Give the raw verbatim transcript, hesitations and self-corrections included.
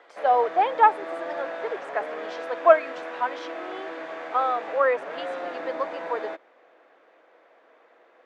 So then Dawson says something like really disgusting. He's just like, what are you, just punishing me? Um, or is Pacey what you've been looking for? The